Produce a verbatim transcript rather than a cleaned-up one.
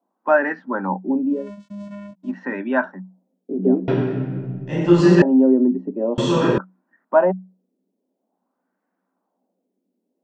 Padres, bueno, un día irse de viaje. Ya. Entonces la niña obviamente se quedó sola. Para